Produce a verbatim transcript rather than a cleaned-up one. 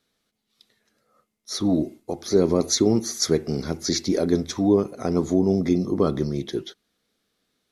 Zu Observationszwecken hat sich die Agentur eine Wohnung gegenüber gemietet.